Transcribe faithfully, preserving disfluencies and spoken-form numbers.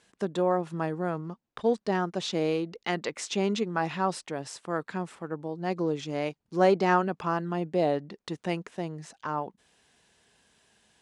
the door of my room, pulled down the shade, and exchanging my house dress for a comfortable negligee, lay down upon my bed to think things out.